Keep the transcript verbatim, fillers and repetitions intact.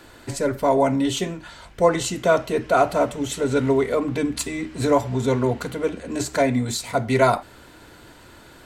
ሰልፋ ዋን ኔሽን ፖሊሲታት የተአታቱ ስለዘለው እም ድምጽ ዝረኽቡ ዘለው ክትብል ንስካይ ኒውስ ሓቢራ